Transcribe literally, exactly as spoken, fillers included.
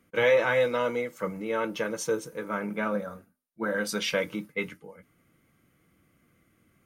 Rei Ayanami from Neon Genesis Evangelion wears a shaggy page boy.